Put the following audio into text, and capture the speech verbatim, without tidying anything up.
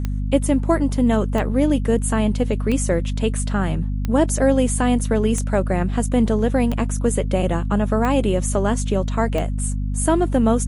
It's important to note that really good scientific research takes time. Webb's early science release program has been delivering exquisite data on a variety of celestial targets. Some of the most